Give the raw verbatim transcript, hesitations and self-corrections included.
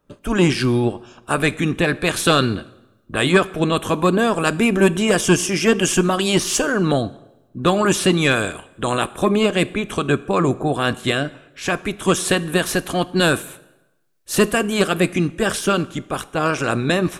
tous les jours avec une telle personne. D'ailleurs, pour notre bonheur, la Bible dit à ce sujet de se marier seulement dans le Seigneur, dans la première épître de Paul aux Corinthiens, chapitre sept, verset trente-neuf, c'est-à-dire avec une personne qui partage la même foi